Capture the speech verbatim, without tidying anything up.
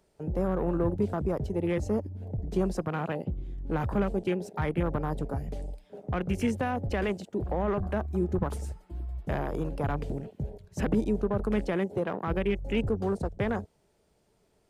हैं और उन लोग भी काफ़ी अच्छी तरीके से जेम्स बना रहे हैं, लाखों लाखों जेम्स आईडी में बना चुका है। और this is the challenge to all of the YouTubers in carrom pool. सभी यूट्यूबर को मैं चैलेंज दे रहा हूँ, अगर ये ट्रिक बोल सकते हैं ना